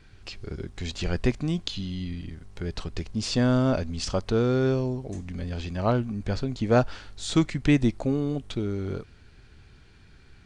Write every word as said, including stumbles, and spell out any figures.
euh, que je dirais technique, qui peut être technicien, administrateur, ou d'une manière générale, une personne qui va s'occuper des comptes euh,